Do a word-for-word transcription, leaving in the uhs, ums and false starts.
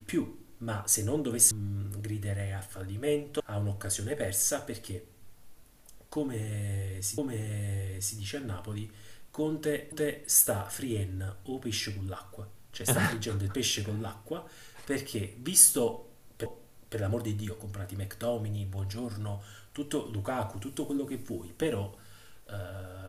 più. Ma se non dovesse, griderei a fallimento, a un'occasione persa, perché come si, come si dice a Napoli, Conte sta frien o pesce con l'acqua, cioè sta friggendo il pesce con l'acqua, perché visto, per, per l'amor di Dio, comprati McTominay, Buongiorno, tutto Lukaku, tutto quello che vuoi, però eh,